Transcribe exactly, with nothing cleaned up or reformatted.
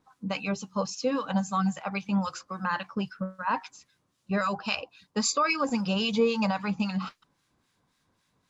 that you're supposed to, and as long as everything looks grammatically correct, you're okay. The story was engaging and everything, and